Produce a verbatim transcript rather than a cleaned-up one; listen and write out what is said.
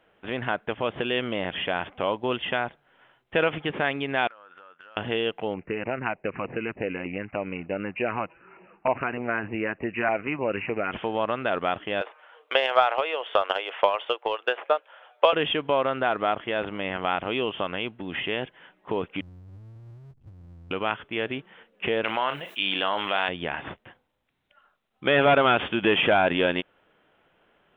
از این حد فاصله مهرشهر تا گلشهر، ترافیک سنگین در آزادراه قم تهران، حد فاصله پلاین تا میدان جهاد. آخرین وضعیت جوی: بارش برف و باران در برخی از محورهای استانهای فارس و کردستان، بارش باران در برخی از محورهای استانهای بوشهر، کوکی و بختیاری، کرمان، ایلام و یزد. محور مسدود شهریانی